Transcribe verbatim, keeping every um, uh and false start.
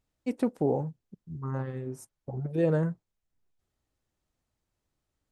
pô. Mas vamos ver, né?